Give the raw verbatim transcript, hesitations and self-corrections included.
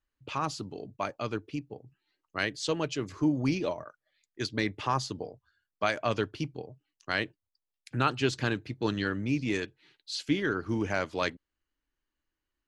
possible by other people, right? So much of who we are is made possible by other people, right? Not just kind of people in your immediate sphere who have like